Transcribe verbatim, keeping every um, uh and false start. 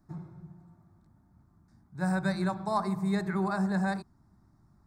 ذهب إلى الطائف يدعو أهلها